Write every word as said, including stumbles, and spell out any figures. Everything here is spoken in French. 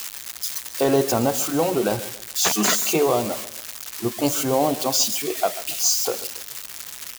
Elle est un affluent de la Susquehanna, le confluent étant situé à Pittston.